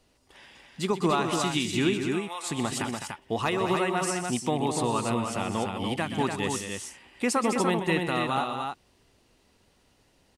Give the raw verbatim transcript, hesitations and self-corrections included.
時刻はしちじじゅういっぷん過ぎました。おはようございます。日本放送アナウンサーの飯田浩司です。今朝のコメンテーターは